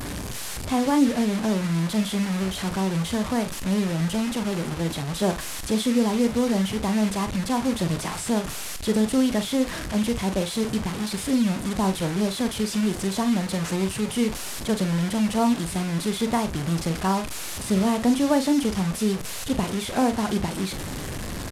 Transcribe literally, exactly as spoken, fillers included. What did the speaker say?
台湾于二零二五年正式迈入超高龄社会，每五人中就会有一位长者，揭示越来越多人需担任家庭照护者的角色。值得注意的是，根据台北市一百一十四年一到九月社区心理咨商门诊服务数据，就诊的民众中以三明治世代比例最高。此外，根据卫生局统计，一百一十二到一百一十